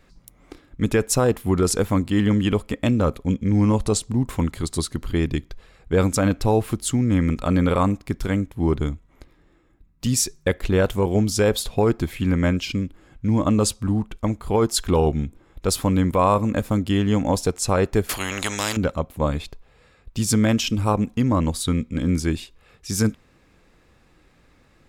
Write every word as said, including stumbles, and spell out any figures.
Mit der Zeit wurde das Evangelium jedoch geändert und nur noch das Blut von Christus gepredigt, während seine Taufe zunehmend an den Rand gedrängt wurde. Dies erklärt, warum selbst heute viele Menschen nur an das Blut am Kreuz glauben, das von dem wahren Evangelium aus der Zeit der frühen Gemeinde abweicht. Diese Menschen haben immer noch Sünden in sich. Sie sind